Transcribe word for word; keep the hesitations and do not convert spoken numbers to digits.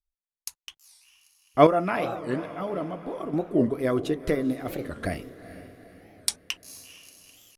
Aora Nile en aora mabor mokwongo e aoche te ne Afrika kae.